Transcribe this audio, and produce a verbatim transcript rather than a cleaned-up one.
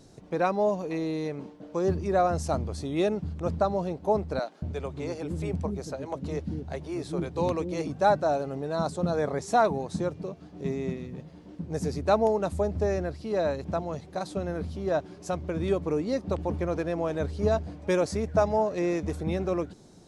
Esperamos eh, poder ir avanzando, si bien no estamos en contra de lo que es el fin, porque sabemos que aquí, sobre todo lo que es Itata, denominada zona de rezago, ¿cierto? Eh, necesitamos una fuente de energía, estamos escasos en energía, se han perdido proyectos porque no tenemos energía, pero sí estamos eh, definiendo lo que...